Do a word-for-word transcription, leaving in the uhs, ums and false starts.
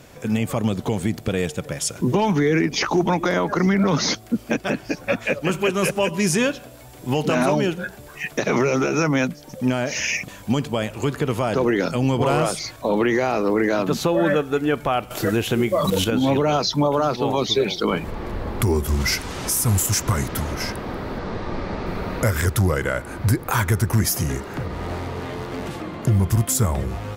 em forma de convite para esta peça. Vão ver e descubram quem é o criminoso. Mas depois não se pode dizer, voltamos não, ao mesmo. É verdadeiramente. Não é? Muito bem, Rui de Carvalho. Muito obrigado. Um abraço. Um abraço. Obrigado, obrigado. Muita saúde da minha parte, deste amigo de Jesus. Um abraço, um abraço a vocês também. Todos são suspeitos. A Ratoeira, de Agatha Christie. Uma produção